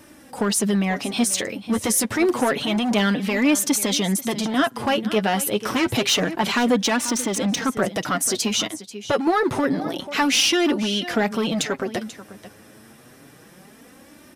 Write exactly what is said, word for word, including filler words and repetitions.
course of American history, with the Supreme Court handing down various decisions that do not quite give us a clear picture of how the justices interpret the Constitution. But more importantly, how should we correctly interpret the